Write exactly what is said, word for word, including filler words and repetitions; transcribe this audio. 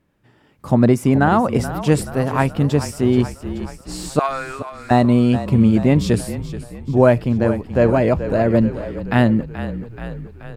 comedy scene now. It's just that I can just see so many comedians just working their their way up there, and and